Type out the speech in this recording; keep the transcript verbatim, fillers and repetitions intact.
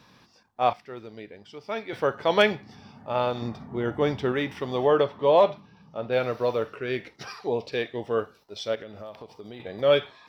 after the meeting. So thank you for coming, and we're going to read from the Word of God, and then our brother Craig will take over the second half of the meeting. Now,